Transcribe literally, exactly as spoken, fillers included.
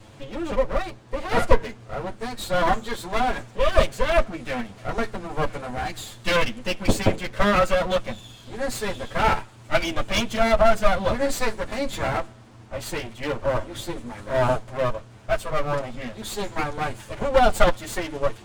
The usual, right? They have to be. I would think so. I'm just learning. Yeah, exactly, Dirty. I'd like to move up in the ranks. Dirty, you think we saved your car? How's that looking? You didn't save the car. I mean, the paint job, how's that look? You didn't save the paint job. I saved you. Oh, you saved my life. Oh, brother. That's what I want to hear. You saved my life. And who else helped you save your life?